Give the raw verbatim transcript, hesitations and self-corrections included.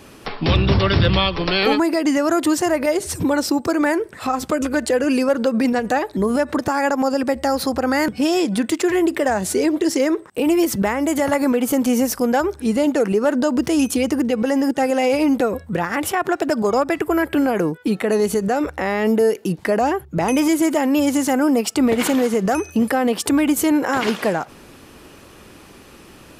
Oh my God, ఇది ఎవరో చూసారా గైస్? మన సూపర్ మ్యాన్ హాస్పిటల్ కి వచ్చాడు, లివర్ దొబ్బిందంట. నువ్వెప్పుడు తాగడం మొదలు పెట్టావు సూపర్ మ్యాన్? హే జుట్టు చూడండి ఇక్కడ, same to same. Anyways bandage అలాగే మెడిసిన్ తీసేసుకుందాం. ఇదేంటో లివర్ దొబ్బితే ఈ చేతికి దెబ్బలు ఎందుకు తగిలాయో ఏంటో. బ్రాండ్ షాప్ లో పెద్ద గొడవ పెట్టుకున్నట్టున్నాడు. ఇక్కడ వేసేద్దాం అండ్ ఇక్కడ బ్యాండేజెస్ అయితే అన్ని వేసేసాను. నెక్స్ట్ మెడిసిన్ వేసేద్దాం. ఇంకా నెక్స్ట్ మెడిసిన్ ఇక్కడ